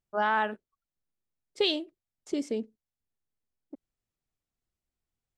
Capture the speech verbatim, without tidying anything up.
Dar. Sí, sí, sí.